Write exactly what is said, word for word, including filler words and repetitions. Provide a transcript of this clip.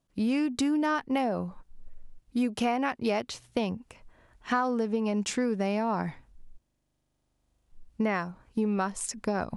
You do not know. You cannot yet think how living and true they are. Now you must go.